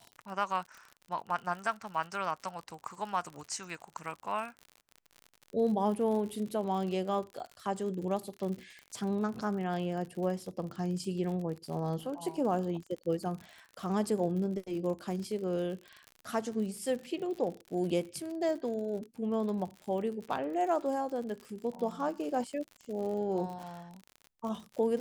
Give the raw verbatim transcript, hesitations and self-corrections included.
바다가 막 마- 난장판 만들어 놨던 것도 그것마저 못 치우겠고 그럴걸? 어, 맞아. 진짜 막 얘가 가- 가지고 놀았었던 장난감이랑 얘가 좋아했었던 간식 이런 거 있잖아. 솔직히 어, 말해서 이제 더 이상 강아지가 없는데 이걸 간식을 가지고 있을 필요도 없고 얘 침대도 보면은 막 버리고 빨래라도 해야 되는데 그것도 어, 하기가 싫고 어. 아, 거기다